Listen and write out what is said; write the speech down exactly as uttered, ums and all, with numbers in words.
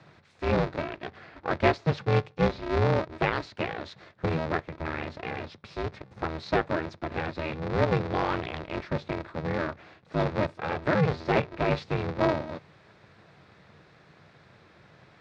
Feel Good. Our guest this week is Yul Vasquez, who you'll recognize as Pete from Severance, but has a really long and interesting career filled with a very zeitgeisty role.